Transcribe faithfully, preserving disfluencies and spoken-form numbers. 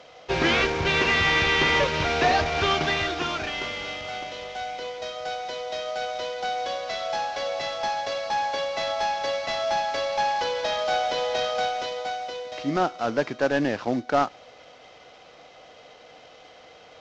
Klima aldaketaren erronka